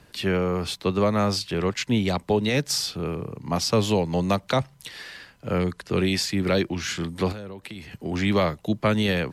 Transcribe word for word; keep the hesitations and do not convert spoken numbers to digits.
stodvanásťročný Japonec Masazo Nonaka, ktorý si vraj už dlhé roky užíva kúpanie